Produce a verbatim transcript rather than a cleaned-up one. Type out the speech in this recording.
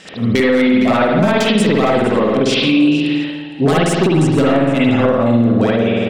Very, uh, I shouldn't say by the book, but she likes things done in her own way.